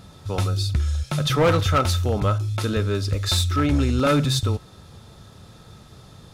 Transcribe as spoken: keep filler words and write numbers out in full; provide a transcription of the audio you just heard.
transformers. A toroidal transformer delivers extremely low distortion